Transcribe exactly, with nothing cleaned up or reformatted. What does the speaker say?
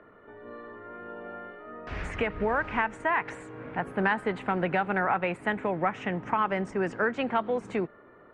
Skip work, have sex. That's the message from the governor of a central Russian province who is urging couples to